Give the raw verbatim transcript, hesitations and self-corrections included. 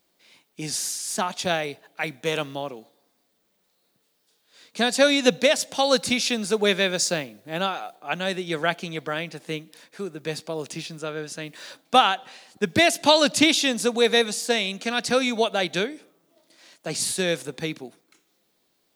is such a, a better model. Can I tell you the best politicians that we've ever seen? And I, I know that you're racking your brain to think, who are the best politicians I've ever seen? But the best politicians that we've ever seen, can I tell you what they do? They serve the people.